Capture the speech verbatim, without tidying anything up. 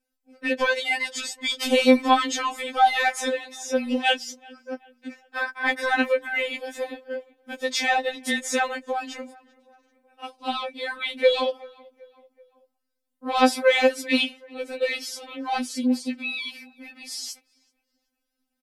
Then by the end it just became Bon Jovi by accident, so yes, I, I kind of agree with it, with the chat that it did sound like Bon Jovi. Oh, here we go. Ross Ransby with a nice song. Ross seems to be really